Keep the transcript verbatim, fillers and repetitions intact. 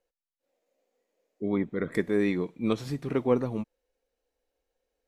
Uy, pero es que te digo, no sé si tú recuerdas un